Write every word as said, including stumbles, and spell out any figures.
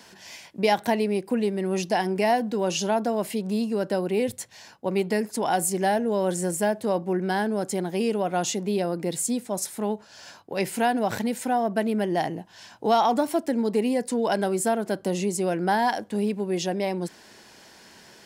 بأقاليم كل من وجد أنجاد وجرادة وفيجيج ودوريرت وميدلت وأزلال وورزازات وبولمان وتنغير والراشدية وجرسيف وصفرو وإفران وخنفرة وبني ملال. وأضافت المديرية أن وزارة التجهيز والماء تهيب بجميع